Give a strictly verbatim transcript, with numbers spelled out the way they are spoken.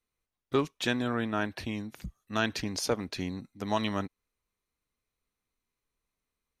Built January nineteenth, nineteen seventeen, the monument